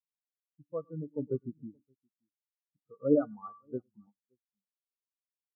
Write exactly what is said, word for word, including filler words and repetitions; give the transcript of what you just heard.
și foarte necompetitiv. Că ăia mari,